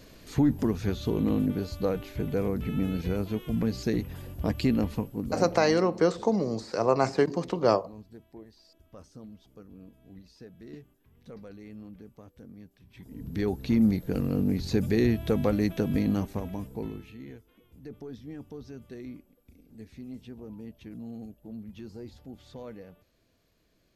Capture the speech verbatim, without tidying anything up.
Fui professor na Universidade Federal de Minas Gerais, eu comecei aqui na faculdade. Essa está em Europeus Comuns, ela nasceu em Portugal. Nós depois passamos para o I C B, trabalhei no departamento de bioquímica no I C B, trabalhei também na farmacologia. Depois me aposentei definitivamente, no, como diz a expulsória.